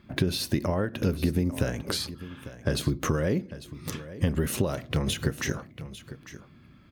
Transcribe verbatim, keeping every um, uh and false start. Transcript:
Practice the art of giving thanks as we pray and reflect on Scripture.